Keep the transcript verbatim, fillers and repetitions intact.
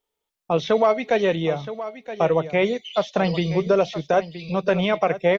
El seu avi callaria, però aquell estrany vingut de la ciutat no tenia per què